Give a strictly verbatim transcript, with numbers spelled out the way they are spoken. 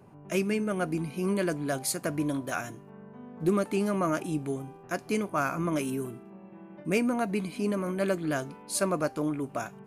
ay may mga binhing nalaglag sa tabi ng daan. Dumating ang mga ibon at tinuka ang mga iyon. May mga binhi namang nalaglag sa mabatong lupa.